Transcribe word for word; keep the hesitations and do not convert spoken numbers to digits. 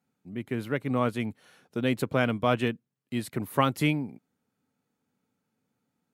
because recognising the need to plan and budget is confronting.